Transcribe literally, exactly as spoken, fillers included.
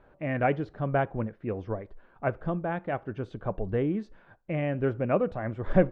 and I just come back when it feels right. I've come back after just a couple days, and there's been other times where I've